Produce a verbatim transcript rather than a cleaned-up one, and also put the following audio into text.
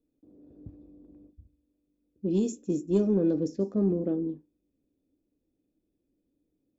Вести сделано на высоком уровне.